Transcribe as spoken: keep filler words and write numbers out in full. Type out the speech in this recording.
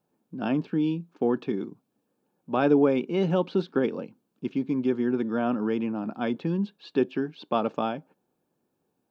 nine three four two. By the way, it helps us greatly if you can give Ear to the Ground a rating on iTunes, Stitcher, Spotify.